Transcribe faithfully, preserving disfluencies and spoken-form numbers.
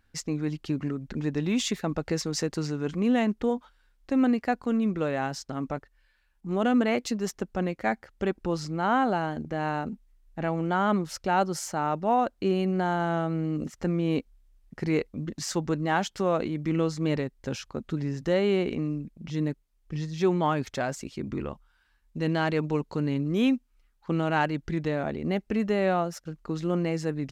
resnih velikih gledališčih, ampak jaz sem vse to zavrnila in to, to ima nekako ni bilo jasno. Ampak moram reči, da ste pa nekako prepoznala, da ravnam v skladu s sabo in um, ste mi, ker je svobodnjaštvo je bilo zmeraj težko, tudi zdaj je in že, ne, že v mojih časih je bilo. Denarja bolj kot ne ni, honorari pridejo ali ne pridejo, skratka zelo nezavidljivo.